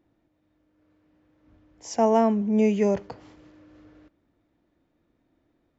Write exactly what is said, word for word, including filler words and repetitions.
салам нью йорк